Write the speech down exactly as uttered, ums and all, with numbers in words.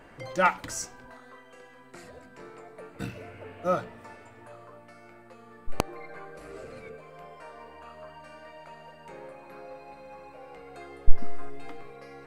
Ducks. Ugh.